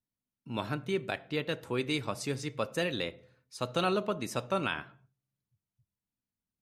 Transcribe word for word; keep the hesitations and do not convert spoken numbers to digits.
ମହାନ୍ତିଏ ବାଟିଆଟା ଥୋଇଦେଇ ହସି ହସି ପଚାରିଲେ, "ସତ ନା ଲୋ ପଦୀ, ସତ ନା?"